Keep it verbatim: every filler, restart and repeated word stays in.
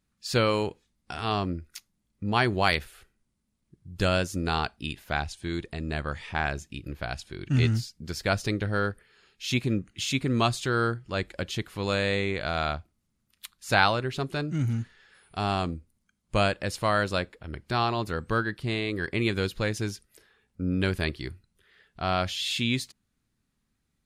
So um, my wife does not eat fast food and never has eaten fast food. Mm-hmm. It's disgusting to her. She can she can muster like a Chick-fil-A uh, salad or something. Mm-hmm. Um, but as far as like a McDonald's or a Burger King or any of those places, no thank you. Uh, she used to